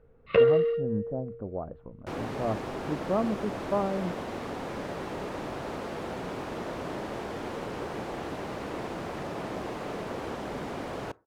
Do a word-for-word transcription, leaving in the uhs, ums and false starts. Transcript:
The huntsman thanked the wise woman and thought, "He promises fine."